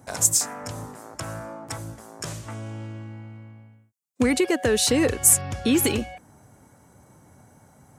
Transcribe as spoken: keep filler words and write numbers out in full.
Where'd you get those shoes? Easy.